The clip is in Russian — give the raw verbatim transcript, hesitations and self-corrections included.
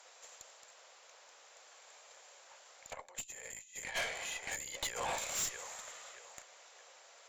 Обучающее видео.